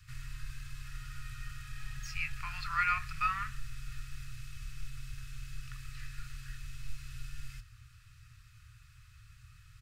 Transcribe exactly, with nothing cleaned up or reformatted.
See, it falls right off the bone.